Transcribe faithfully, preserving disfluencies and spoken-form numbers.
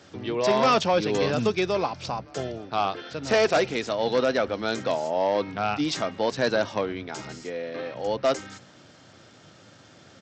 要咯。剩翻個賽程其實都幾多垃圾波。嚇，真係。車仔其實我覺得又咁樣講，呢場波車仔去硬嘅，我覺得。